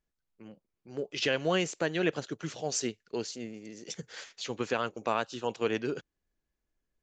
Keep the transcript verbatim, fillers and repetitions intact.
Mmh, mo je dirais moins espagnol et presque plus français aussi, si on peut faire un comparatif entre les deux.